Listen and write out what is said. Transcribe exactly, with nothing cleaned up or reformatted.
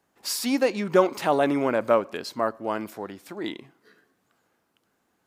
See that you don't tell anyone about this, Mark one forty-three.